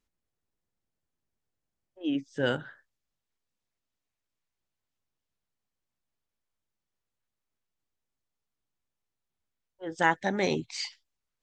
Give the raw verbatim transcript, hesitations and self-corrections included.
Isso. Exatamente.